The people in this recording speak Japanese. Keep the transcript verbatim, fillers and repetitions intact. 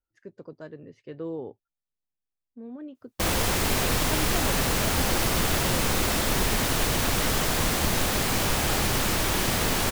作ったことあるんですけど、もも肉って